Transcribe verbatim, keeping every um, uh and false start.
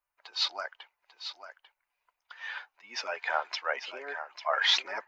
to select, to select. These icons right here are snap